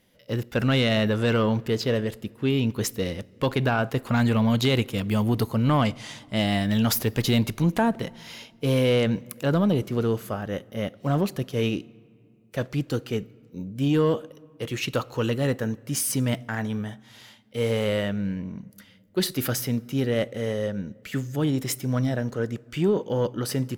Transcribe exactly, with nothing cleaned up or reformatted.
Ed per noi è davvero un piacere averti qui in queste poche date con Angelo Maugeri, che abbiamo avuto con noi eh, nelle nostre precedenti puntate. E la domanda che ti volevo fare è: una volta che hai capito che Dio è riuscito a collegare tantissime anime, ehm, questo ti fa sentire ehm, più voglia di testimoniare ancora di più, o lo senti